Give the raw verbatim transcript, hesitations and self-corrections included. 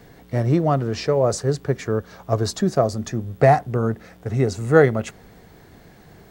And he wanted to show us his picture of his two thousand two Bat bird that he is very much